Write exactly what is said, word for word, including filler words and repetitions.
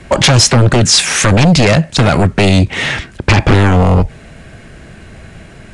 not just on goods from India, so that would be pepper or